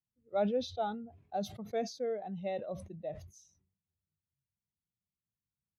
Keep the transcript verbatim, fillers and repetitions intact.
Rajasthan as professor and head of the Defts.